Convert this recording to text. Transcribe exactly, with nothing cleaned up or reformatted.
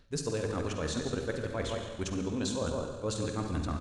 This delay accomplished by a simple but effective device, which when the balloon is flooded, caused him to compliment Tom.